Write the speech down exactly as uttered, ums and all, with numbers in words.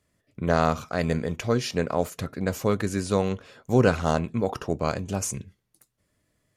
Nach einem enttäuschenden Auftakt in der Folgesaison wurde Hahn im Oktober entlassen.